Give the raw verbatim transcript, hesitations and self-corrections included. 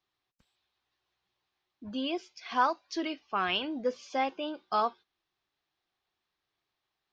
These help to define the setting of